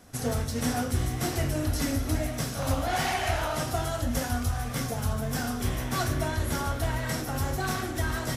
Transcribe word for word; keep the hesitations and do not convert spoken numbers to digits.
Starting out, but they go too quick. Oh, hey, oh, falling down like a domino. All the buzz, all that, buzz on down.